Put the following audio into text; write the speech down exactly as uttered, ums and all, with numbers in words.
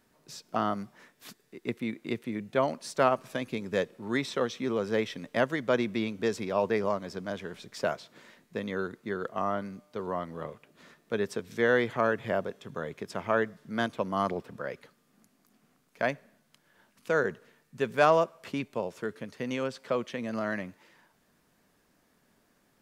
um, if you, if you don't stop thinking that resource utilization, everybody being busy all day long is a measure of success, then you're, you're on the wrong road. But it's a very hard habit to break. It's a hard mental model to break. Okay? Third, develop people through continuous coaching and learning.